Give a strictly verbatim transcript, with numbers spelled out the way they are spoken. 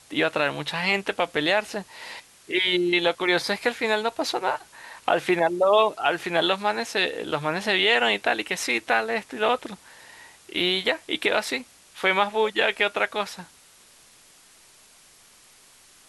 iba a traer mucha gente para pelearse. Y lo curioso es que al final no pasó nada. Al final, lo, al final los manes se, los manes se vieron y tal, y que sí, tal, esto y lo otro. Y ya, y quedó así. Fue más bulla que otra cosa.